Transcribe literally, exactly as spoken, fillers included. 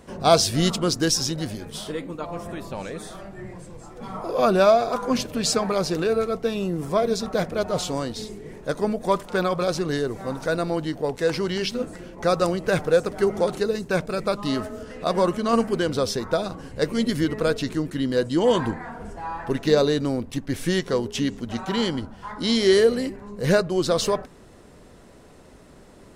as vítimas desses indivíduos. Teria que mudar a Constituição, não é isso? Olha, a Constituição brasileira ela tem várias interpretações. É como o Código Penal brasileiro. Quando cai na mão de qualquer jurista, cada um interpreta, porque o código ele é interpretativo. Agora, o que nós não podemos aceitar é que o indivíduo pratique um crime hediondo, porque a lei não tipifica o tipo de crime, e ele reduz a sua